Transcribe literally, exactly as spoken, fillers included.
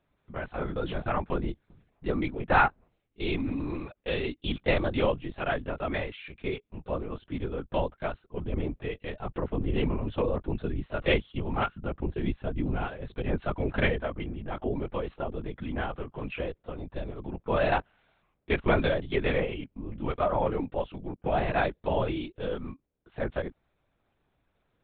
per c'è sarà un po' di, di ambiguità. E, eh, il tema di oggi sarà il data mesh, che un po' nello spirito del podcast ovviamente eh, approfondiremo non solo dal punto di vista tecnico, ma dal punto di vista di una esperienza concreta, quindi da come poi è stato declinato il concetto all'interno del gruppo ERA. Per cui Andrea ti chiederei due parole un po' sul gruppo ERA e poi ehm, senza che